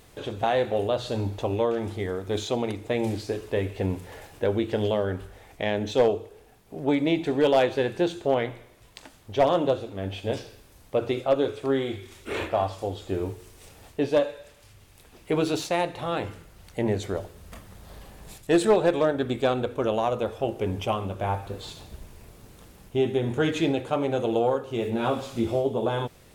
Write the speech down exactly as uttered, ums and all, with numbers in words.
It's a valuable lesson to learn here. There's so many things that they can, that we can learn. And so we need to realize that at this point, John doesn't mention it, but the other three Gospels do, is that it was a sad time in Israel. Israel had learned to begun to put a lot of their hope in John the Baptist. He had been preaching the coming of the Lord. He announced, "Behold the Lamb